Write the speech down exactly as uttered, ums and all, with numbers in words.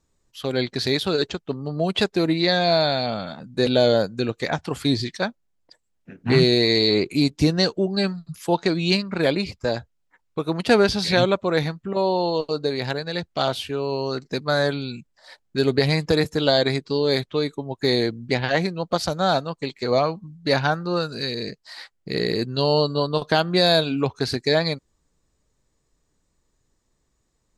sobre el que se hizo, de hecho, tomó mucha teoría de la, de lo que es astrofísica, Ujú. eh, y tiene un enfoque bien realista, porque muchas veces se Ok. habla, por ejemplo, de viajar en el espacio, del tema del, de los viajes interestelares y todo esto, y como que viajas y no pasa nada, ¿no? Que el que va viajando eh, eh, no, no, no cambia los que se quedan en